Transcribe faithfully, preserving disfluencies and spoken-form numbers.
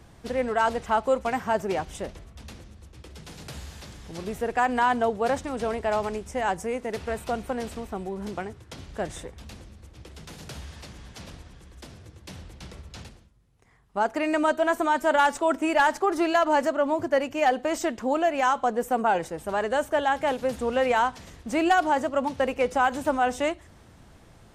મંત્રી અનુરાગ ઠાકુર પણ હાજરી આપશે. મોદી સરકારના નવ વર્ષની ઉજવણી કરવાની છે આજે, ત્યારે પ્રેસ કોન્ફરન્સનું સંબોધન પણ કરશે. વાત કરીને મહત્વના સમાચાર રાજકોટથી. રાજકોટ જિલ્લા ભાજપ પ્રમુખ તરીકે અલ્પેશ ઢોલરિયા પદ સંભાળશે. સવારે દસ કલાકે અલ્પેશ ઢોલરિયા જિલ્લા ભાજપ પ્રમુખ તરીકે ચાર્જ સંભાળશે.